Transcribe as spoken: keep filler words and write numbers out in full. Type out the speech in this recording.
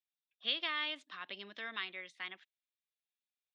Hey guys, popping in with a reminder to sign up